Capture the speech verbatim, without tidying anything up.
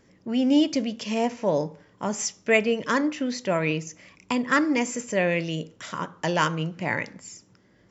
We need to be careful of spreading untrue stories and unnecessarily alarming parents.